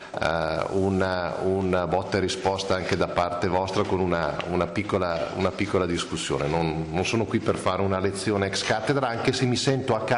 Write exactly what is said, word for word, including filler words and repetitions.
uh, una, una botta e risposta anche da parte vostra con una, una, piccola, una piccola discussione. Non, non sono qui per fare una lezione ex cattedra, anche se mi sento a casa